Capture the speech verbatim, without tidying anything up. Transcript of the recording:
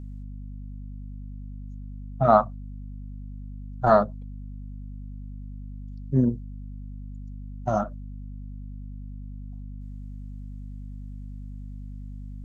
हाँ हाँ। हम्म। हाँ